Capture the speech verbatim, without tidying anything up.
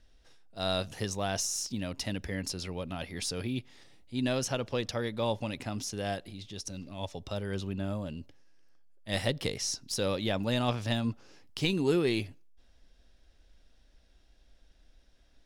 uh, his last, you know, ten appearances or whatnot here. So he, he knows how to play target golf when it comes to that. He's just an awful putter, as we know, and a head case. So, yeah, I'm laying off of him. King Louis,